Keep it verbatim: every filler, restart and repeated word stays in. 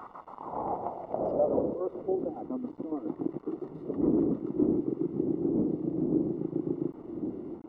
First pullback on the start.